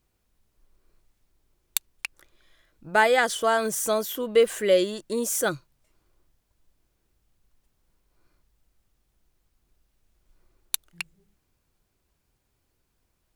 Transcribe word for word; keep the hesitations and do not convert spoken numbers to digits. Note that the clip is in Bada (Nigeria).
Baya sua nsã su beflei insã.